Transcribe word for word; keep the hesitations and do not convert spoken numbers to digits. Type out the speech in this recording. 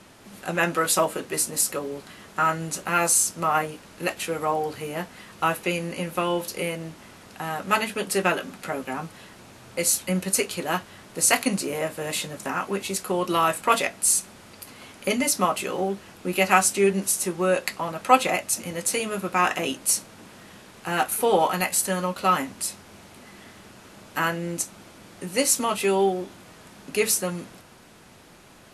a member of Salford Business School, and as my lecturer role here I've been involved in uh, management development programme, is in particular the second year version of that, which is called Live Projects. In this module we get our students to work on a project in a team of about eight uh, for an external client, and this module gives them